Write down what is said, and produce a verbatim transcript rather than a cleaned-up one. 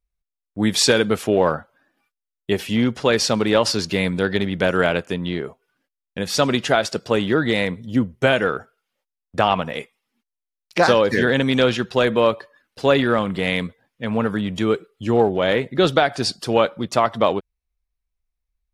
We've said it before. If you play somebody else's game, they're going to be better at it than you. And if somebody tries to play your game, you better dominate. Got so to. If your enemy knows your playbook, play your own game. And whenever you do it your way, it goes back to, to what we talked about with